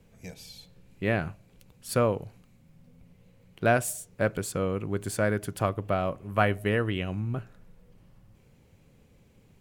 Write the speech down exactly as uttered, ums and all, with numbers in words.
Yes. Yeah. So, last episode, we decided to talk about vivarium.